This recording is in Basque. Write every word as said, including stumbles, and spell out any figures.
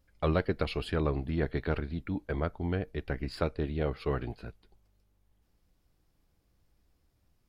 Aldaketa sozial handiak ekarri ditu emakume eta gizateria osoarentzat.